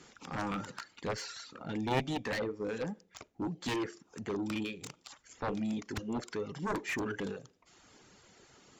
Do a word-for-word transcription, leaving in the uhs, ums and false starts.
uh, there's a lady driver who gave the way for me to move to the road shoulder.